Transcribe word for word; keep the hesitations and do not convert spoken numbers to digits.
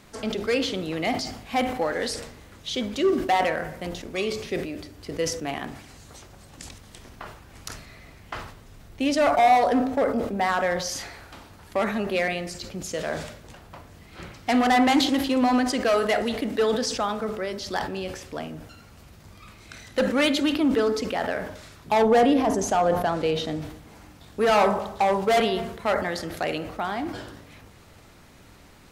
Integration Unit, headquarters, should do better than to raise tribute to this man. These are all important matters for Hungarians to consider. And when I mentioned a few moments ago that we could build a stronger bridge, let me explain. The bridge we can build together already has a solid foundation. We are already partners in fighting crime.